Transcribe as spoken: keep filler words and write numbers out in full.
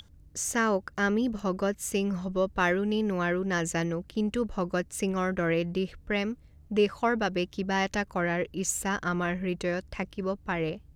চাওক, আমি ভগৎ সিং হ'ব পাৰো নে নোৱাৰো নাজানো, কিন্তু ভগৎ সিঙৰ দৰে দেশপ্ৰেম, দেশৰ বাবে কিবা এটা কৰাৰ ইচ্ছা আমাৰ হৃদয়ত থাকিব পাৰে।